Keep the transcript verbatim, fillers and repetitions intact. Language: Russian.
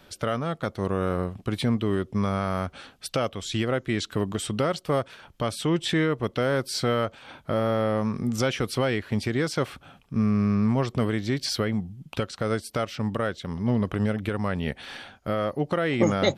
Страна, которая претендует на статус европейского государства, по сути, пытается э, за счет своих интересов э, может навредить своим, так сказать, старшим братьям, ну, например, Германии. Э, Украина